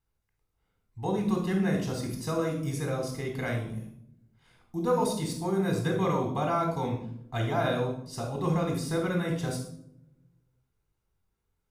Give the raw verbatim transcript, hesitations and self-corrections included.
Boli to temné časy v celej izraelskej krajine. Udalosti spojené s Deborou, Barákom a Jael sa odohrali v severnej časti